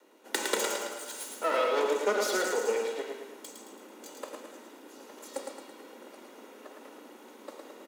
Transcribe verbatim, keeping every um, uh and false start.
Alright, well, we cut a circle there.